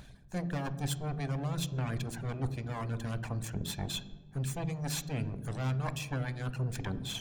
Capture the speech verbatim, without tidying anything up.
Thank God this will be the last night of her looking on at our conferences, and feeling the sting of our not showing our confidence.